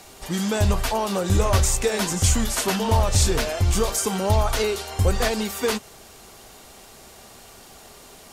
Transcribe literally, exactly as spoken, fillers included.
We men of honor, large skanks and troops for marching. Drop some heartache on anything.